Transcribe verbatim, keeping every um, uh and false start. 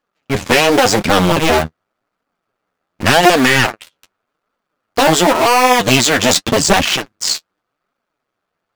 Your fan doesn't come with you. Not a map. Those are all, these are just possessions.